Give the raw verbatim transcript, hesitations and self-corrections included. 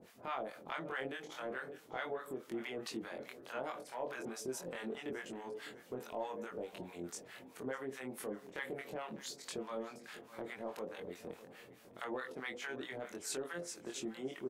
Hi, I'm Brandon Schneider. I work with B B and T Bank, and I help small businesses and individuals with all of their banking needs. From everything from checking accounts to loans, I can help with everything. I work to make sure that you have the service that you need